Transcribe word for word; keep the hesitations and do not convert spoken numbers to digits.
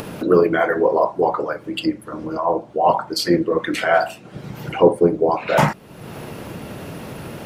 It really mattered what walk of life we came from. We all walk the same broken path and hopefully walk that